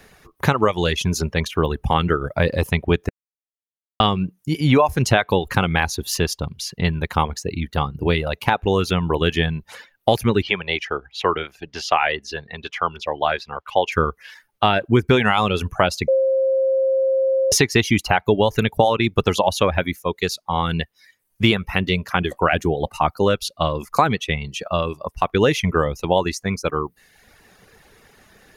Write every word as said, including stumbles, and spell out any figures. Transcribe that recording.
kind of revelations and things to really ponder, I, I think, with this. Um, you often tackle kind of massive systems in the comics that you've done, the way like capitalism, religion, ultimately human nature sort of decides and, and determines our lives and our culture. Uh, with Billionaire Island, I was impressed. To Six issues tackle wealth inequality, but there's also a heavy focus on the impending kind of gradual apocalypse of climate change, of, of population growth, of all these things that are